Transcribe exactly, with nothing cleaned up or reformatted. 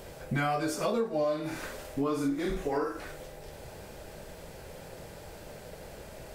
Now this other one was an import.